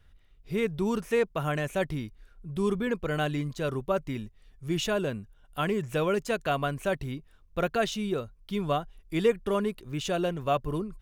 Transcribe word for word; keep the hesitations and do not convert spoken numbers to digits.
हे दूरचे पाहण्यासाठी दुर्बीण प्रणालींच्या रूपातील विशालन आणि जवळच्या कामांसाठी प्रकाशीय किंवा इलेक्ट्रॉनिक विशालन वापरून